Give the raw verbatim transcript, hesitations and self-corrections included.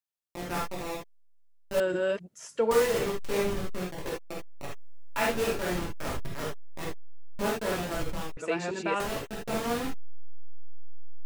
alcohol. So the story that you're sharing with me, I do it very much. Once I have a conversation about it with someone,